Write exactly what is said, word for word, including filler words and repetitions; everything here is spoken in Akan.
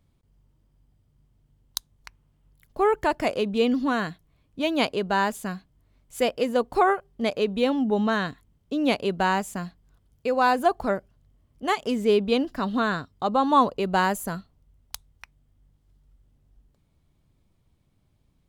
Kor kaka ebien ho a, yenya ebaasa. Sɛ edze kor na ebien bɔ mu a, inya ebaasa. Ewɔ adze kor, na edze ebien ka ho a, ɔbɛma wo ebaasa.